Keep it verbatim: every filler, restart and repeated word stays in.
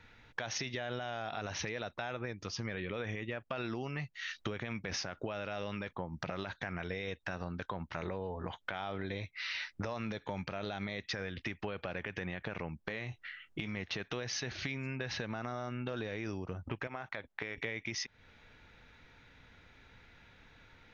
casi ya a, la- a las seis de la tarde, entonces mira, yo lo dejé ya para el lunes, tuve que empezar a cuadrar dónde comprar las canaletas, dónde comprar lo- los cables, dónde comprar la mecha del tipo de pared que tenía que romper, y me eché todo ese fin de semana dándole ahí duro. ¿Tú qué más? ¿Qué, qué, qué quisiste?